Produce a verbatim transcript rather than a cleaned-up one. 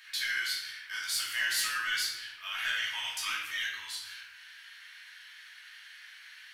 twos, the severe service, uh, heavy haul type vehicles.